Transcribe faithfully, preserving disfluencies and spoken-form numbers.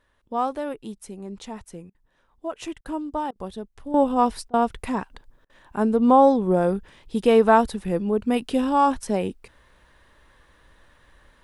While they were eating and chatting, what should come by but a poor half-starved cat, and the mole row he gave out of him would make your heart ache.